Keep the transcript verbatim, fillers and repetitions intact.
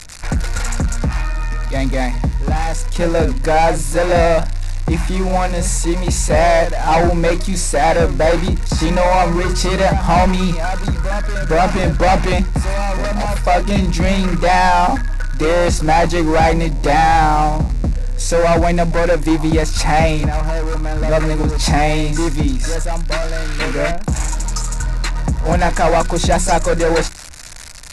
Gang gang. Last killer Godzilla. If you wanna see me sad, I will make you sadder, baby. She know I'm richer than homie. I be bumping, bumping, bumping. So I wrote my fucking dream down. There's magic writing it down. So I went and bought a V V S chain. Love niggas chains. V Vs. Yes, I'm ballin', nigga. Unakawa kushasako, there was